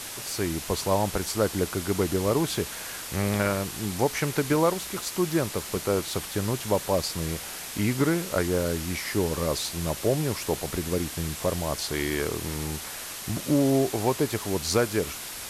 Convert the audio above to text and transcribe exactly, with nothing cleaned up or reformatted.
по словам председателя ка гэ бэ Беларуси, в общем-то, белорусских студентов пытаются втянуть в опасные игры. А я еще раз напомню, что по предварительной информации у вот этих вот задержек